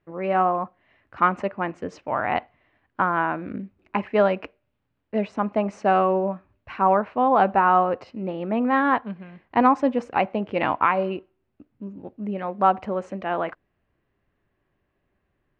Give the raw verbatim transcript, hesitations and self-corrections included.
real consequences for it. Um, I feel like there's something so powerful about naming that. Mm-hmm. And also just, I think, you know, I, you know, love to listen to like